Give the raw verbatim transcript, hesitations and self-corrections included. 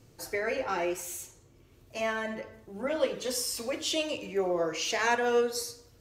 raspberry ice, and really just switching your shadows